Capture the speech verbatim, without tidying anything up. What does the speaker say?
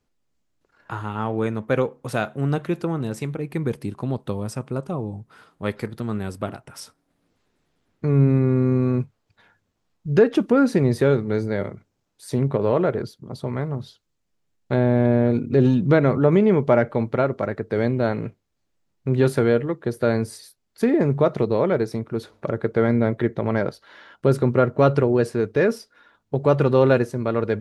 Ah, bueno, pero, o sea, ¿una criptomoneda siempre hay que invertir como toda esa plata o, o hay criptomonedas baratas? Mm, de hecho, puedes iniciar desde cinco dólares, más o menos. Eh, el- bueno, lo mínimo para comprar, para que te vendan, yo sé verlo, que está en, s- sí, en cuatro dólares incluso, para que te vendan criptomonedas. Puedes comprar cuatro U S D Ts o cuatro dólares en valor de